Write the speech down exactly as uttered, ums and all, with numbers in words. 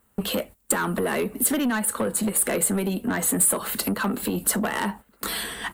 it down below. It's really nice quality viscose and really nice and soft and comfy to wear.